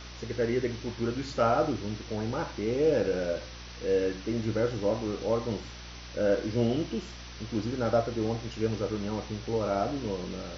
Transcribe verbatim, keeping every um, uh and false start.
Secretaria de Agricultura do Estado, junto com a Emater, é, tem diversos órgãos, órgãos é, juntos. Inclusive, na data de ontem, tivemos a reunião aqui em Colorado, no, na